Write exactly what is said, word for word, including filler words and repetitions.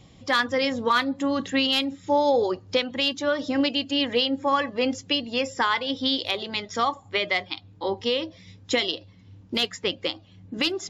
Answer is one, to, three and four. Temperature, humidity, rainfall, wind speed, ये सारे ही elements of weather हैं। Okay, चलिए next देखते हैं। विंड